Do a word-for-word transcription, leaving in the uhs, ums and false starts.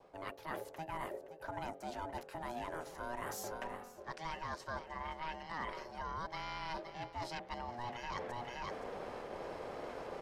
Mina kraftigare kommer inte jobbet kunna genomföras. Att lägga asfalt när det regnar, ja det är i princip en omöjlighet.